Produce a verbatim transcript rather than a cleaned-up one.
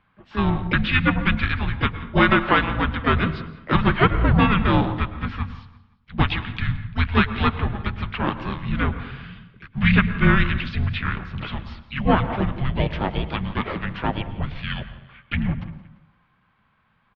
So and she never been to Italy, but when I finally went to Venice, I was like, how did my mother know that this is what you can do with like leftover bits of Tronzo, you know? We have very interesting materials in the house. You are incredibly well traveled, and but having traveled with you, and you